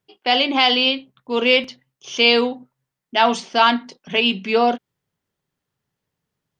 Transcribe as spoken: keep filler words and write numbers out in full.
Felinheli, Gwryd, Lliw, Nawddsant, Rheibiwr.